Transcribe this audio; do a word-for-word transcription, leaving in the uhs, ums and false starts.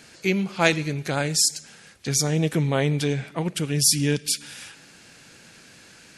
im Heiligen Geist, der seine Gemeinde autorisiert,